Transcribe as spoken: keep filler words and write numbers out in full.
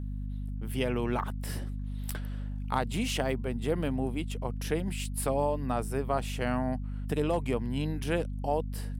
wielu lat. A dzisiaj będziemy mówić o czymś, co nazywa się trylogią ninży od